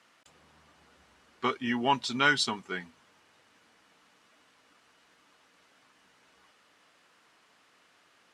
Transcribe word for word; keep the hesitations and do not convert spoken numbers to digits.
But you want to know something.